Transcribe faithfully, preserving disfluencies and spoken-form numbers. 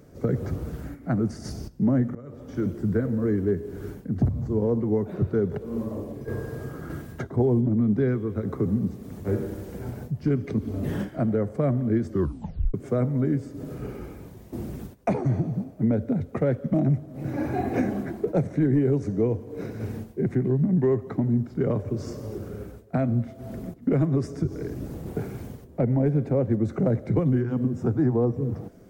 Right? And it's my gratitude to them, really, in terms of all the work that they've done. To Coleman and David, I couldn't. Right? Gentlemen and their families, their families. I met that crack man a few years ago, if you remember, coming to the office. And to be honest, I might have thought he was cracked, only him, and said he wasn't.